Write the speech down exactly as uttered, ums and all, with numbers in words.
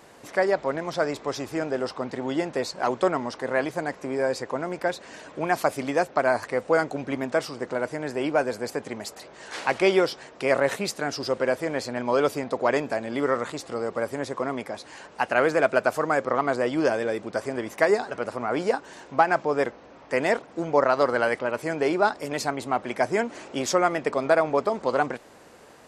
En Vizcaya ponemos a disposición de los contribuyentes autónomos que realizan actividades económicas una facilidad para que puedan cumplimentar sus declaraciones de I V A desde este trimestre. Aquellos que registran sus operaciones en el modelo ciento cuarenta, en el libro registro de operaciones económicas, a través de la plataforma de programas de ayuda de la Diputación de Vizcaya, la plataforma Villa, van a poder tener un borrador de la declaración de I V A en esa misma aplicación y solamente con dar a un botón podrán presentar